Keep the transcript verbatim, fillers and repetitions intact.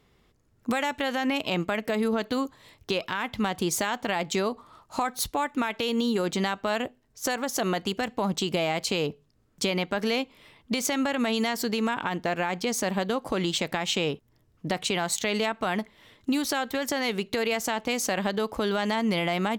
વડાપ્રધાને એમ પણ કહ્યું હતું કે આઠમાંથી સાત રાજ્યો હોટસ્પોટ માટેની યોજના પર સર્વસંમતિ પર પહોંચી ગયા છે, જેને પગલે ડિસેમ્બર મહિના સુધીમાં આંતરરાજ્ય સરહદો ખોલી શકાશે. દક્ષિણ ઓસ્ટ્રેલિયા પણ ન્યૂ સાઉથ વેલ્સ અને વિક્ટોરિયા સાથે સરહદો ખોલવાના નિર્ણયમાં